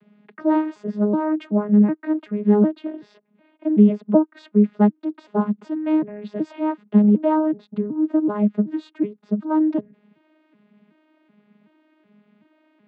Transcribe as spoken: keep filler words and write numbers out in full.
Glass is a large one in our country villages, and these books reflect its thoughts and manners as halfpenny ballads do the life of the streets of London.